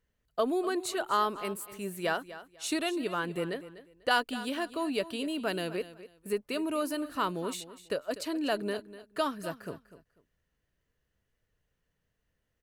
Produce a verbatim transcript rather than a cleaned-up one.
عموٗمَن چھُ عام اینستھیزیا شُرٮ۪ن یِوان دِنہٕ تاکہِ یہِ ہٮ۪کَو یقیٖنی بنٲوِتھ زِ تِم روزن خاموش تہٕ أچھن لگنہٕ کانٛہہ زخم۔